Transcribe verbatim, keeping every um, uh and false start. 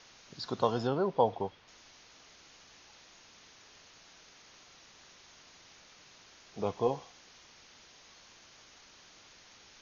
Est-ce que t'as réservé ou pas encore? D'accord.